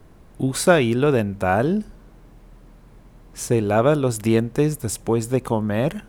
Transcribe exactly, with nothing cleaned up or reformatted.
Usa hilo dental. Se lava los dientes después de comer.